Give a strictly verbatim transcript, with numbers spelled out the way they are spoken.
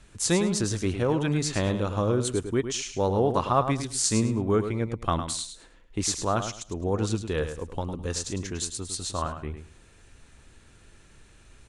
It seems as if he held in his hand a hose with which, while all the harpies of sin were working at the pumps, he splashed the waters of death upon the best interests of society.